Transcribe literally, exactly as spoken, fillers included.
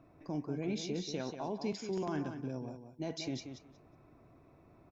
Konkurrinsje sil altyd foeleinich bliuwe, net tsjin